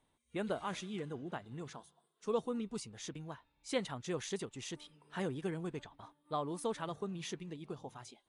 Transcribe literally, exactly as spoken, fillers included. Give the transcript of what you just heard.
原本二十一人的五百零六哨所，除了昏迷不醒的士兵外，现场只有十九具尸体，还有一个人未被找到。老卢搜查了昏迷士兵的衣柜后，发现